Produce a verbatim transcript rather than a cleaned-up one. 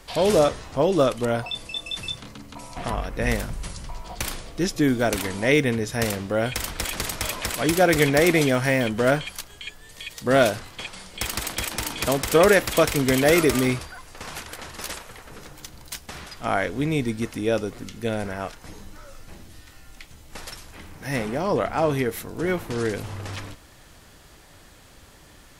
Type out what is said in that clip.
Hold up. Hold up, bruh. Aw, oh, damn. This dude got a grenade in his hand, bruh. Why you got a grenade in your hand, bruh? Bruh. Don't throw that fucking grenade at me. Alright, we need to get the other gun out. Man, y'all are out here for real, for real.